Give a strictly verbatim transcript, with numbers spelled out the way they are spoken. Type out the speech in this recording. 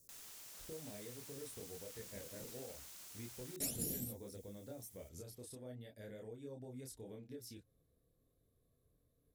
Хто має використовувати ер ер о? Відповідно до чинного законодавства, застосування ер ер о є обов'язковим для всіх